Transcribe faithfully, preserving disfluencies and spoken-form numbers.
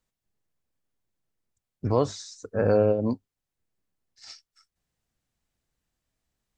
بص آم،